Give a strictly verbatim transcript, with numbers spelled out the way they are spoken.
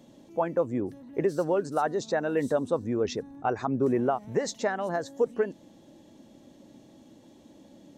point of view, it is the world's largest channel in terms of viewership. Alhamdulillah. This channel has footprint